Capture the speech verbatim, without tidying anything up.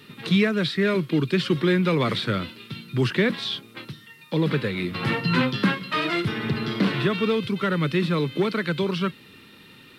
Qui ha de ser el porter suplent del Barça? Busquets o Lopetegui? Ja podeu trucar ara mateix al quatre catorze